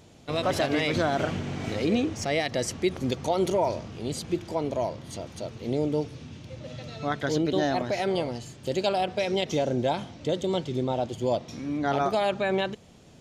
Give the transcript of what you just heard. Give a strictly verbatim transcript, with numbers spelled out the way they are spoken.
Apa bisa naik? Besar. Nah ini saya ada speed the control. Ini speed control. Set, set. Ini untuk oh, ada untuk ya, R P M-nya mas. Jadi kalau R P M-nya dia rendah, dia cuma di lima ratus watt. Hmm, kalau... Tapi kalau R P M-nya